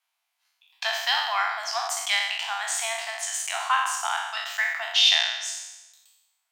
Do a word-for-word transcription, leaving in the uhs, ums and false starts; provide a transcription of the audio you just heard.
The Fillmore has once again become a San Francisco hotspot with frequent shows.